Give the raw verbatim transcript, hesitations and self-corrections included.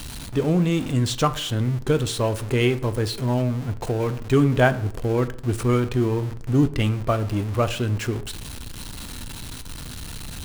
The only instruction Kurtasov gave of his own accord during that report referred to looting by the Russian troops.